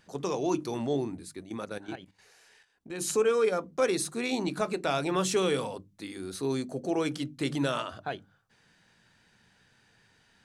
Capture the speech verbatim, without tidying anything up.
ことが多いと思うんですけど、いまだに、はい、でそれをやっぱりスクリーンにかけてあげましょうよっていう、そういう心意気的な、はい、